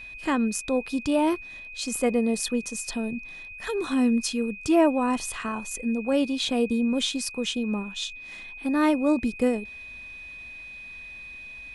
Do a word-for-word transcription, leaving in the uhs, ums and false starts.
"Come, Storky dear," she said in her sweetest tone, "come home to your dear wife's house in the wady, shady, mushy, squishy marsh, and I will be good."